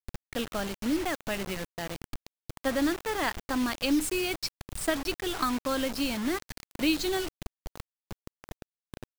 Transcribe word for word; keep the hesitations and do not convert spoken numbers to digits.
Medical ಕಾಲೇಜಿನಿಂದ ಪಡೆದಿರುತ್ತಾರೆ. ತದನಂತರ ತಮ್ಮ M C H surgical ಆಂಕಾಲಜಿಯನ್ನು regional